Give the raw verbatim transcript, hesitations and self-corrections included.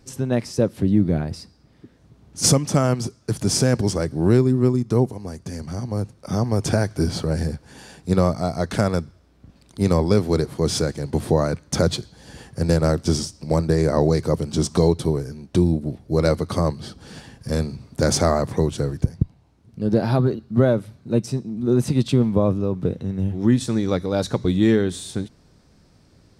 What's the next step for you guys? Sometimes if the sample's like really, really dope, I'm like, damn, how am I, how am I attack this right here? You know, I, I kind of, you know, live with it for a second before I touch it. And then I just, one day I'll wake up and just go to it and do whatever comes. And that's how I approach everything. No, that, how about Rev? Like, let's get you involved a little bit in there. Recently, like the last couple of years, since